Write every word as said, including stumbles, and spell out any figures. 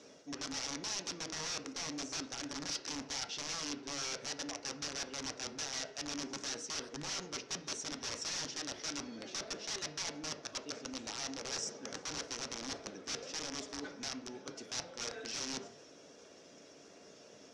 الان اما مواد الان مازالت عندها مشكل تاع شرايط هذا معتبرها غير معتبرها انا من فيها صيغ الان باش تبدا السنه الدراسيه ان شاء الله خالي من المشاكل ان شاء الله بعد ما تخلص من العام رئاسه الحكومه في هذه النقطه بالذات ان شاء الله نوصلوا نعملوا اتفاق جيد